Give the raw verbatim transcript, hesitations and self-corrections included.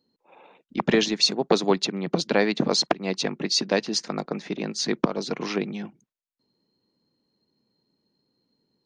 И прежде всего позвольте мне поздравить вас с принятием председательства на Конференции по разоружению.